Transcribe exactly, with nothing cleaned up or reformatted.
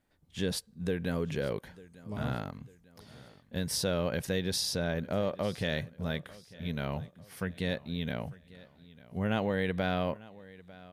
just they're no joke. Um, and so if they just said, oh, okay, like, you know, forget, you know, we're not worried about